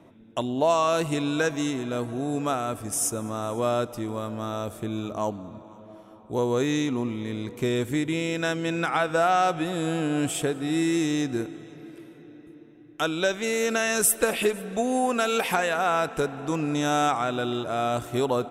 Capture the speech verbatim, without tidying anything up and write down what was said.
الله الذي له ما في السماوات وما في الأرض وويل للكافرين من عذاب شديد الذين يستحبون الحياة الدنيا على الآخرة